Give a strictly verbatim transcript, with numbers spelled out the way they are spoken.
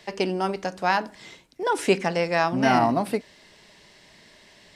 aquele nome tatuado, não fica legal, né? Não, não fica.